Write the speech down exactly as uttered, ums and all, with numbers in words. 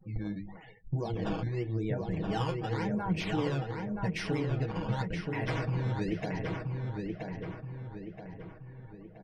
running Leo and Young. I'm not sure that truly going to happen as a movie.